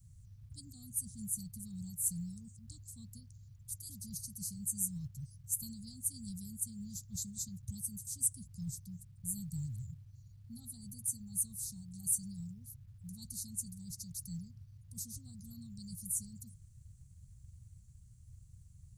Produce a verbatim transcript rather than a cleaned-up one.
będących inicjatywą Rad Seniorów do kwoty czterdzieści tysięcy złotych, stanowiącej nie więcej niż osiemdziesiąt procent wszystkich kosztów zadania. Nowa edycja Mazowsza dla Seniorów dwa tysiące dwudziesty czwarty poszerzyła grono beneficjentów